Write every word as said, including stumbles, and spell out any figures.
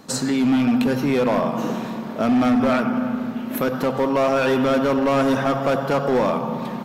تسليما كثيرا. أما بعد، فاتقوا الله عباد الله حق التقوى،